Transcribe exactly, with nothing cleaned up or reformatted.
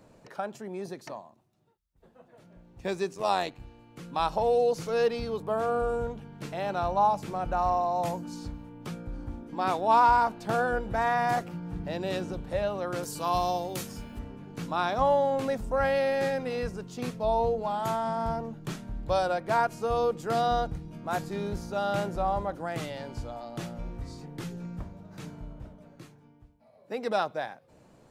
country music song. Because it's like, my whole city was burned and I lost my dogs. My wife turned back and is a pillar of salt. My only friend is the cheap old wine. But I got so drunk, my two sons are my grandsons. Think about that.